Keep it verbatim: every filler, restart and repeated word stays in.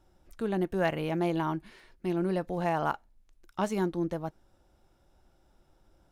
Kyllä ne pyörii ja meillä on, meillä on Yle Puheella asiantuntevat